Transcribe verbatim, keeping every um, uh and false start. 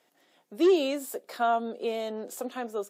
These come in sometimes those